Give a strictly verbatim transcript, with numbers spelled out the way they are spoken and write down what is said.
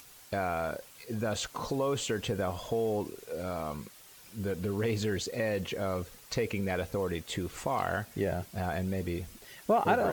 uh, thus closer to the whole, um, the, the razor's edge of taking that authority too far. Yeah. Uh, and maybe... Well, I don't,